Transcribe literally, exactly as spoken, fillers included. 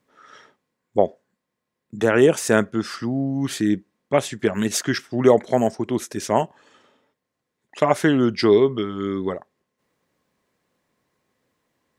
Bon, derrière, c'est un peu flou, c'est pas super, mais ce que je voulais en prendre en photo, c'était ça. Ça a fait le job, euh, voilà.